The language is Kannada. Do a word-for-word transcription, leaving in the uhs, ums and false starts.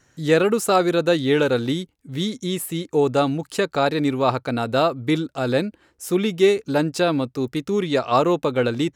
ಎರಡು ಸಾವಿರದ ಏಳರಲ್ಲಿ, ವಿಇಸಿಒದ ಮುಖ್ಯ ಕಾರ್ಯನಿರ್ವಾಹಕನಾದ ಬಿಲ್ ಅಲೆನ್, ಸುಲಿಗೆ, ಲಂಚ ಮತ್ತು ಪಿತೂರಿಯ ಆರೋಪಗಳಲ್ಲಿ